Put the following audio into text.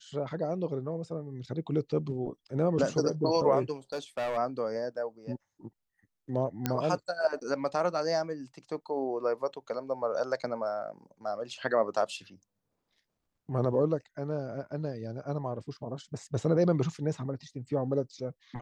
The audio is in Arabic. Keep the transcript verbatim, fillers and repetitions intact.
حاجه عنه غير ان هو مثلا خريج كليه طب و... انما ما لا بشوفش ده هو بيقدم دكتور محتوى ايه. وعنده مستشفى وعنده عياده وبي... ما ما قال وحتى لما اتعرض عليه يعمل تيك توك ولايفات والكلام ده ما قال لك انا ما ما اعملش حاجه ما بتعبش فيه. ما انا بقول لك انا انا يعني انا ما اعرفوش ما اعرفش بس بس انا دايما بشوف الناس عماله تشتم فيه وعماله تش...